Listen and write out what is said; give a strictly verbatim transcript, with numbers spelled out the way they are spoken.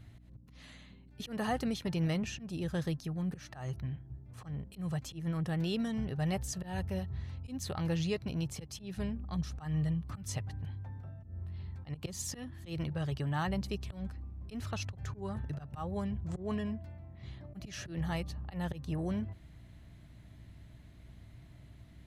Ich unterhalte mich mit den Menschen, die ihre Region gestalten. Von innovativen Unternehmen über Netzwerke hin zu engagierten Initiativen und spannenden Konzepten. Meine Gäste reden über Regionalentwicklung, Infrastruktur, über Bauen, Wohnen und die Schönheit einer Region,